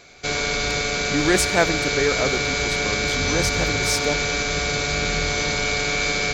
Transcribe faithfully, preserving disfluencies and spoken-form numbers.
You risk having to bear other people's burdens. You risk having to step